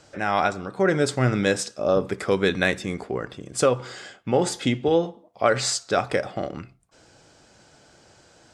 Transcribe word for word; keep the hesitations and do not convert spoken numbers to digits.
Now, as I'm recording this, we're in the midst of the COVID nineteen quarantine. So most people are stuck at home.